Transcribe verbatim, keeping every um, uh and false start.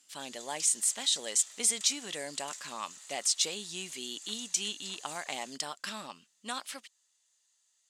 Find a licensed specialist, visit Juvederm dot com. That's J U V E D E R M dot com. Not for